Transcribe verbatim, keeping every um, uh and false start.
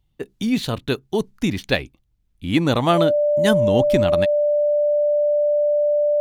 ഈ ഷർട്ട് ഒത്തിരി ഇഷ്ടായി. ഈ നിറമാണ് ഞാൻ നോക്കി നടന്നേ.